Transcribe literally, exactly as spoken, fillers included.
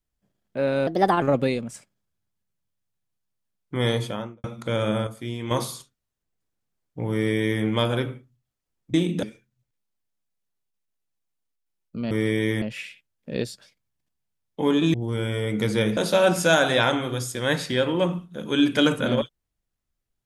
آه، بلاد عربية مثلا. ماشي، عندك آه، في مصر والمغرب دي ده. ماشي، اسأل. قول لي والجزائر. ده سؤال سهل يا عم، بس ماشي يلا قول لي ثلاث ألوان.